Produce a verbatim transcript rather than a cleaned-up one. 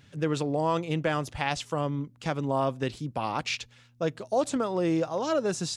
There was a long inbounds pass from Kevin Love that he botched. Like, ultimately, a lot of this is